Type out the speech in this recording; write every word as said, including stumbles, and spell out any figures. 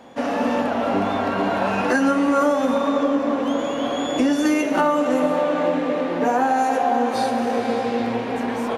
And the moon is the only light we'll see.